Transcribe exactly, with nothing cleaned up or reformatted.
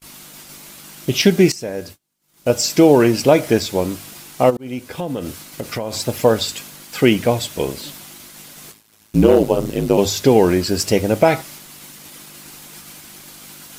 It should be said that stories like this one are really common across the first three Gospels. No one in those stories is taken aback.